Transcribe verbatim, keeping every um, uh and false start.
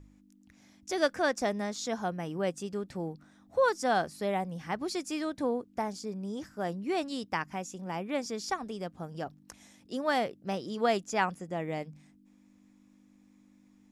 这个课程呢，适合每一位基督徒，或者虽然你还不是基督徒，但是你很愿意打开心来认识上帝的朋友，因为每一位这样子的人，